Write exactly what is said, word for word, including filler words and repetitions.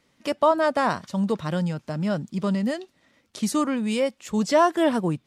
게 뻔하다 정도 발언이었다면 이번에는 기소를 위해 조작을 하고 있다.